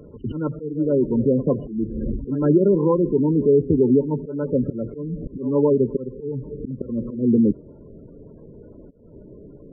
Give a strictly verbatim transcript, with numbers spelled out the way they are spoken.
Es una pérdida de confianza absoluta. El mayor error económico de este gobierno fue la cancelación del nuevo aeropuerto internacional de México.